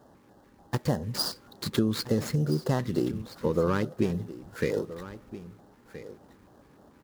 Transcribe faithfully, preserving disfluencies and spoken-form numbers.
Attempts to choose a single candidate for the right wing failed.